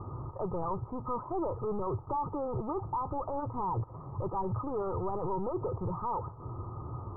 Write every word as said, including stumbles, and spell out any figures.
Avails to prohibit remote stalking with Apple AirTags. It's unclear when it will make it to the House.